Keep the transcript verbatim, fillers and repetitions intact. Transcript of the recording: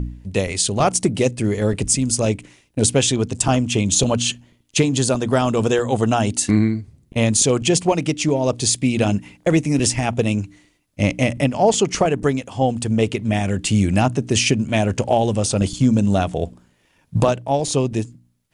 day. So lots to get through, Eric. It seems like, you know, especially with the time change, so much changes on the ground over there overnight. Mm-hmm. And so just want to get you all up to speed on everything that is happening and, and also try to bring it home to make it matter to you. Not that this shouldn't matter to all of us on a human level, but also the